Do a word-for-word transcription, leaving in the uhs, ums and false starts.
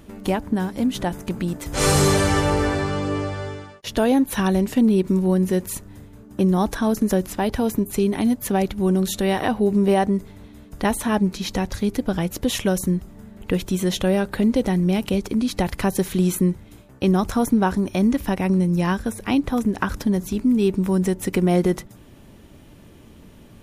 Gärtner im Stadtgebiet. Steuern zahlen für Nebenwohnsitz. In Nordhausen soll zweitausendzehn eine Zweitwohnungssteuer erhoben werden. Das haben die Stadträte bereits beschlossen. Durch diese Steuer könnte dann mehr Geld in die Stadtkasse fließen. In Nordhausen waren Ende vergangenen Jahres eintausendachthundertsieben Nebenwohnsitze gemeldet.